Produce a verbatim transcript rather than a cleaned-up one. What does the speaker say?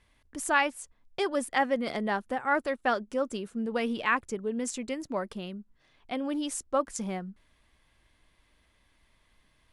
Besides, it was evident enough that Arthur felt guilty from the way he acted when Mister Dinsmore came, and when he spoke to him.